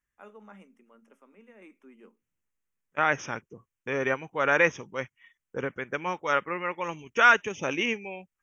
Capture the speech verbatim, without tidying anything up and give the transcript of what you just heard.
algo más íntimo entre familia y tú y yo. Ah, exacto. Deberíamos cuadrar eso, pues. De repente vamos a cuadrar primero con los muchachos, salimos,